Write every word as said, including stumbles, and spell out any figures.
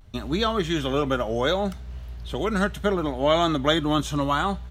We always use a little bit of oil, so it wouldn't hurt to put a little oil on the blade once in a while.